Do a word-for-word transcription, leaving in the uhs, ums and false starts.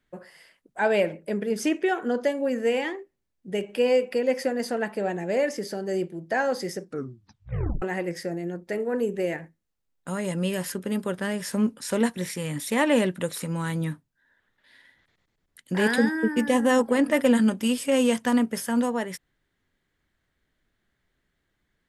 A ver, en principio no tengo idea de qué, qué elecciones son las que van a haber, si son de diputados, si se son las elecciones, no tengo ni idea. Ay, amiga, súper importante que son, son las presidenciales el próximo año. De hecho, no sé si te has dado Ah, cuenta que las noticias ya están empezando a aparecer.